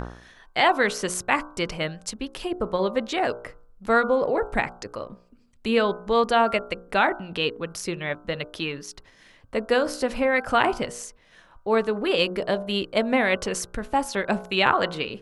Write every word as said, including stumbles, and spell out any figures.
ever suspected him to be capable of a joke, verbal or practical. The old bulldog at the garden gate would sooner have been accused, the ghost of Heraclitus, or the wig of the emeritus professor of theology.